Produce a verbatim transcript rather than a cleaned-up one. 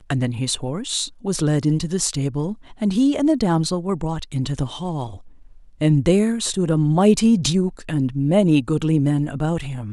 And then his horse was led into the stable, and he and the damsel were brought into the hall. And there stood a mighty duke and many goodly men about him.